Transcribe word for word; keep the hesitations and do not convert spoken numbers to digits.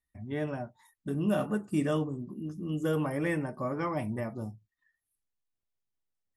Nên là đứng ở bất kỳ đâu mình cũng giơ máy lên là có góc ảnh đẹp rồi.